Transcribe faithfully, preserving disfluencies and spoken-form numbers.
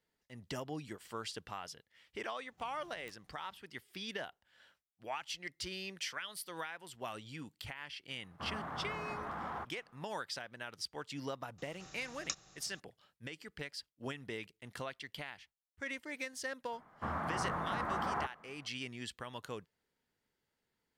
and double your first deposit. Hit all your parlays and props with your feet up. Watching your team trounce the rivals while you cash in. Cha-ching! Get more excitement out of the sports you love by betting and winning. It's simple. Make your picks, win big, and collect your cash. Pretty freaking simple. Visit my bookie dot a g and use promo code